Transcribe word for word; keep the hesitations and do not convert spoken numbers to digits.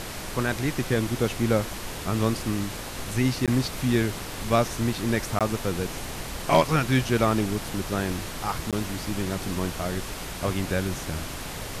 von Athletik her ein guter Spieler. Ansonsten sehe ich hier nicht viel, was mich in Ekstase versetzt. Außer natürlich Jelani Woods mit seinen acht, neun Receiving, ganz um neun Targets. Aber gegen Dallas, ja.